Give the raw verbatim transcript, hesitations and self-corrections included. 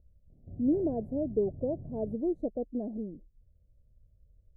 मी माझं डोकं खाजवू शकत नाही.